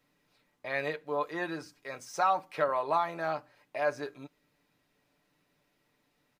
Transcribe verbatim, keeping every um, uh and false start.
And it will, it is in South Carolina as it